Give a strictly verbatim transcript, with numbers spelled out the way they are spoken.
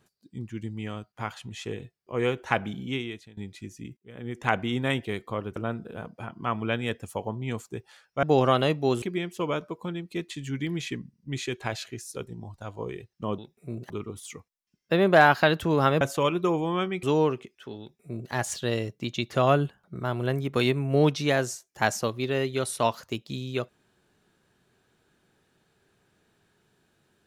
اینجوری میاد پخش میشه؟ آیا طبیعیه یه چنین چیزی؟ یعنی طبیعی نه اینکه کاملا معمولا این اتفاقا میفته و بحرانای بزرگ که بیایم صحبت بکنیم که چجوری میشه میشه تشخیص دادیم محتوای نادرست رو. ببین بالاخره تو همه سوال دومم بزرگ تو عصر دیجیتال معمولا یه با یه موجی از تصاویر یا ساختگی یا